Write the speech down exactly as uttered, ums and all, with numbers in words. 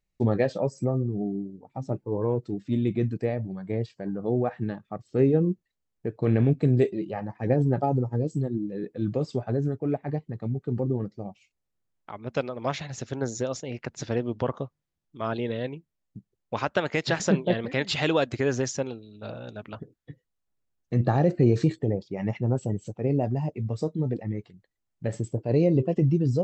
وما جاش اصلا، وحصل حوارات، وفي اللي جده تعب وما جاش. فاللي هو احنا حرفيا كنا ممكن ل- يعني حجزنا، بعد ما حجزنا ال- الباص وحجزنا كل حاجه، احنا كان ممكن برضو ما نطلعش. عامة انا ما اعرفش احنا سافرنا ازاي اصلا، هي كانت سفرية بالبركة، ما علينا يعني. وحتى ما كانتش احسن يعني، ما كانتش حلوة قد كده زي السنة اللي قبلها. انت عارف هي في اختلاف، يعني احنا مثلا السفريه اللي قبلها اتبسطنا بالاماكن، بس السفريه اللي فاتت دي بالظبط